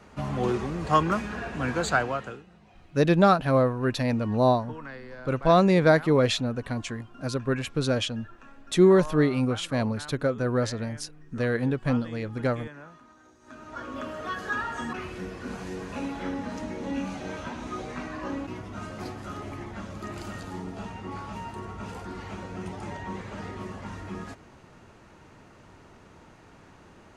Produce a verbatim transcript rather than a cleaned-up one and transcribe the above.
Mùi cũng thơm lắm, mình có xài qua thử. They did not, however, retain them long, but upon the evacuation of the country as a British possession, two or three English families took up their residence there independently of the government.